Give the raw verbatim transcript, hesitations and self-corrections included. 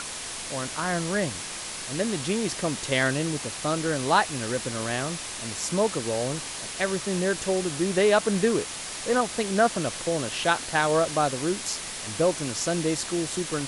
or an iron ring. And then the genies come tearing in with the thunder and lightning a-ripping around, and the smoke a-rolling, and everything they're told to do, they up and do it. They don't think nothing of pulling a shot tower up by the roots and belting a Sunday school superintendent